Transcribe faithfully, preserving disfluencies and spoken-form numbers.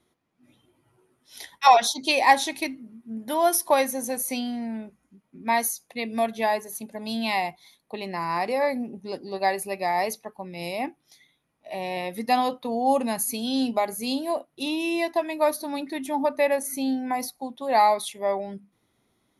Ah, acho que acho que duas coisas, assim, mais primordiais, assim, para mim é culinária, lugares legais para comer, é, vida noturna, assim, barzinho, e eu também gosto muito de um roteiro, assim, mais cultural, se tiver algum